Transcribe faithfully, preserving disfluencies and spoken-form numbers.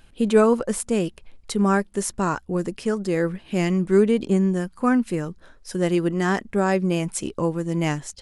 He drove a stake to mark the spot where the killdeer hen brooded in the cornfield so that he would not drive Nancy over the nest.